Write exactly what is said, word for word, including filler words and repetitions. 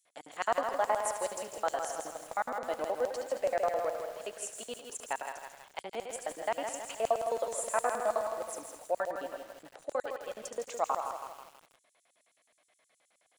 And how glad Squinty was when the farmer went over to the barrel where the pig's feed was kept and mixed a nice pailful of sour milk with some cornmeal and poured it into the trough.